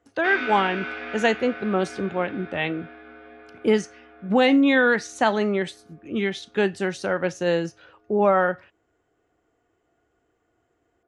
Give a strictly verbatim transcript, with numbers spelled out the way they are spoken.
Third one is, I think, the most important thing is when you're selling your your goods or services, or